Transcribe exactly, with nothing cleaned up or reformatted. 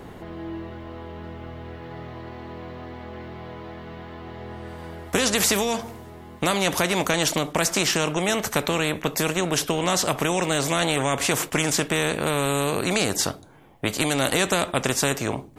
Прежде всего, нам необходим, конечно, простейший аргумент, который подтвердил бы, что у нас априорное знание вообще в принципе э, имеется. Ведь именно это отрицает Юм.